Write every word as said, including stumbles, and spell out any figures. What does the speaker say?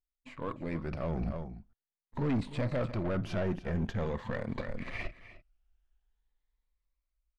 Shortwave at home. Please check out the website and tell a friend.